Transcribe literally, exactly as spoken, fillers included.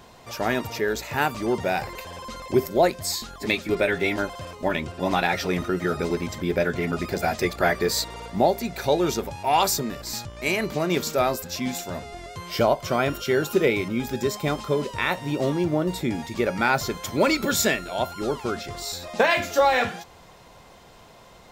Triumph chairs have your back. With lights to make you a better gamer. Warning, will not actually improve your ability to be a better gamer because that takes practice. Multi-colors of awesomeness and plenty of styles to choose from. Shop Triumph chairs today and use the discount code at the only one two to get a massive twenty percent off your purchase. Thanks, Triumph!